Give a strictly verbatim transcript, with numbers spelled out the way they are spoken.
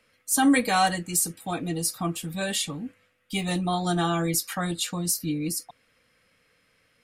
Some regarded this appointment as controversial, given Molinari's pro-choice views.